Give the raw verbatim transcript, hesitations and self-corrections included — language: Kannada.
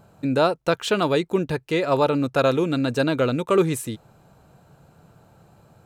ಯಿಂದ ತಕ್ಷಣ ವೈಕುಂಠಕ್ಕೆ ಅವರನ್ನು ತರಲು ನನ್ನ ಜನಗಳನ್ನು ಕಳುಹಿಸಿ.